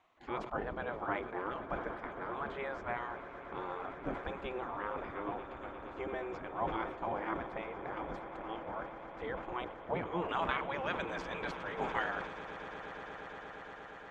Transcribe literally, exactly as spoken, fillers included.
So it's prohibitive right now, but the technology is there. Uh, the thinking around how humans and robots cohabitate and how this will all work. To your point, we all know that. We live in this industry where